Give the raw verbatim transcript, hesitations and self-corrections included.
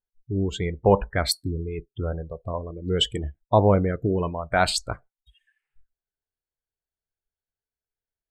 uusiin podcastiin liittyen, niin tota, olemme myöskin avoimia kuulemaan tästä.